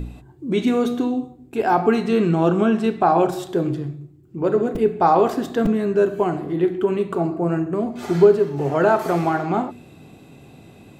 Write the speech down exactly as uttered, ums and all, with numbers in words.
बीजी वस्तु कि आपणी जे नॉर्मल जे पावर सिस्टम है बराबर, ए पावर सिस्टम अंदर पण इलेक्ट्रॉनिक कॉम्पोनन्टनो खूब ज बहोळा प्रमाण में